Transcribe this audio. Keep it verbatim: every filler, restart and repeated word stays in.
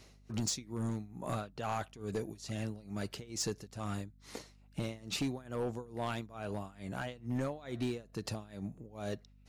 emergency room uh, doctor that was handling my case at the time, and she went over line by line. I had no idea at the time what